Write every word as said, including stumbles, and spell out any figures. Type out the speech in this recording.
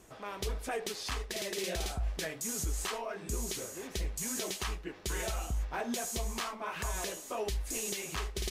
Mom, what type of shit that is? Now you's a sore loser, and you don't keep it real. I left my mama house at fourteen and hit